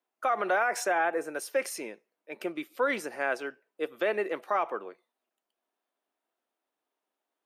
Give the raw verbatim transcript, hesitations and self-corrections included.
Carbon dioxide is an asphyxiant and can be a freezing hazard if vented improperly.